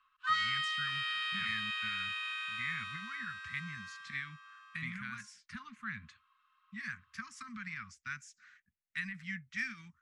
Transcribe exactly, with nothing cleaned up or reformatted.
answer them. Yeah. And, uh, yeah, we want your opinions, too. And you know what? Tell a friend. Yeah, tell somebody else. That's, and if you do,